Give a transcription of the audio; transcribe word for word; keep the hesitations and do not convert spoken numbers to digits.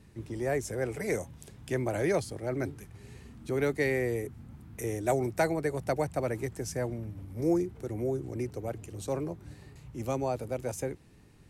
Tranquilidad y se ve el río, que es maravilloso realmente. Yo creo que eh, la voluntad, como te digo, está puesta para que este sea un muy, pero muy bonito parque Los Hornos, y vamos a tratar de hacer